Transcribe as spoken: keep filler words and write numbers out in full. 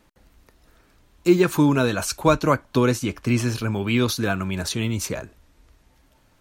Ella fue una de las cuatro actores y actrices removidos de la nominación inicial.